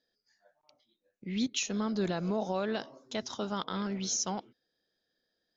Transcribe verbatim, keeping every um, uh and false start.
huit chemin de la Morolle, quatre-vingt-un, huit cents,